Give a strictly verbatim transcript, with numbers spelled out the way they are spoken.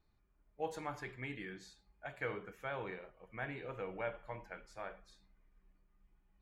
Automatic Media's echoed the failure of many other web content sites.